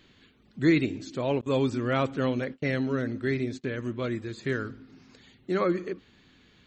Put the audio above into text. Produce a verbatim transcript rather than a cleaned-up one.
Greetings to all of those that are out there on that camera, and greetings to everybody that's here. You know,